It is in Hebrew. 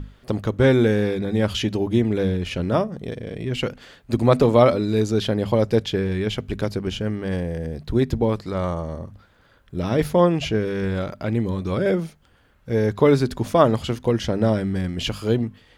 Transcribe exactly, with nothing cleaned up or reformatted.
אתה מקבל נניח שדרוגים לשנה, יש דוגמה טובה לזה שאני יכול לתת שיש אפליקציה בשם טוויטבוט לאייפון, שאני מאוד אוהב, כל איזה תקופה, אני חושב כל שנה הם משחררים